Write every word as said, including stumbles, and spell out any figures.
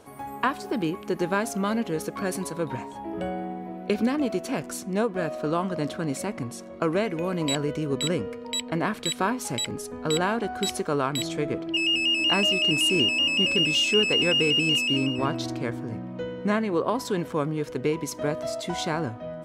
After the beep, the device monitors the presence of a breath. If Nanny detects no breath for longer than twenty seconds, a red warning L E D will blink, and after five seconds, a loud acoustic alarm is triggered. As you can see, you can be sure that your baby is being watched carefully. Nanny will also inform you if the baby's breath is too shallow.